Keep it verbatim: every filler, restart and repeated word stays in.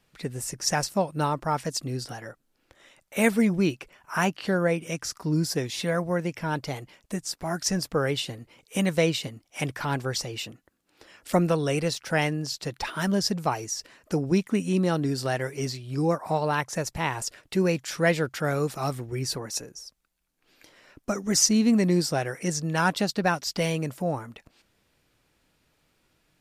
to the Successful Nonprofits newsletter. Every week, I curate exclusive, share-worthy content that sparks inspiration, innovation, and conversation. From the latest trends to timeless advice, the weekly email newsletter is your all-access pass to a treasure trove of resources. But receiving the newsletter is not just about staying informed.